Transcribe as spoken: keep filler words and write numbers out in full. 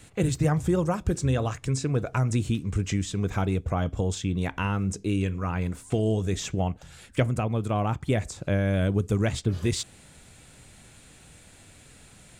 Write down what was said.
It is the Anfield Rapids. Neil Atkinson with Andy Heaton producing with Harriet Pryor, Paul Senior and Ian Ryan for this one. If you haven't downloaded our app yet, uh, with the rest of this